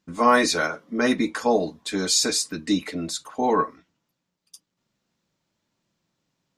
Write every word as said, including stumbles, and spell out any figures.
An advisor may be called to assist the deacon's quorum.